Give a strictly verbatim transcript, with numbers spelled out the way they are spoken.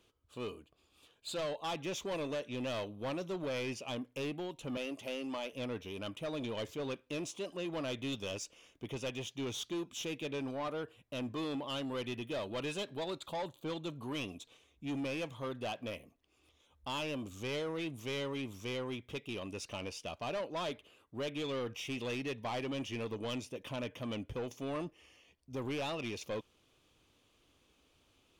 food. So I just want to let you know, one of the ways I'm able to maintain my energy, and I'm telling you, I feel it instantly when I do this, because I just do a scoop, shake it in water, and boom, I'm ready to go. What is it? Well, it's called Field of Greens. You may have heard that name. I am very, very, very picky on this kind of stuff. I don't like regular chelated vitamins, you know, the ones that kind of come in pill form. The reality is, folks,